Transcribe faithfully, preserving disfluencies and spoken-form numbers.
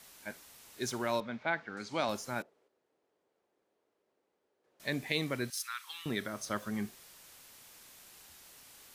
That is a relevant factor as well. It's not... And pain, but it's not only about suffering and